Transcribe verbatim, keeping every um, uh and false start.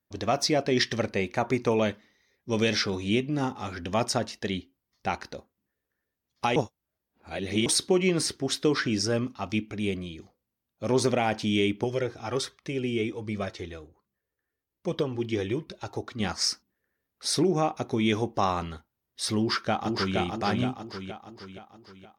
v dvadsiatej štvrtej kapitole vo veršoch jeden až dvadsaťtri takto. Aj Hospodin spustoší zem a vypliení ju. Rozvráti jej povrch a rozptýli jej obyvateľov. Potom bude ľud ako kňaz, sluha ako jeho pán, slúžka ako jej pani.